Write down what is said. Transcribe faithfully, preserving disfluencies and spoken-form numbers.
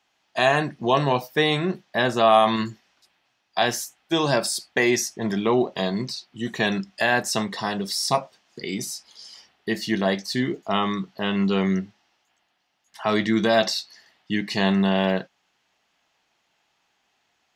And one more thing, as um, I still have space in the low end, you can add some kind of sub bass if you like to. Um, and um, how you do that, you can uh,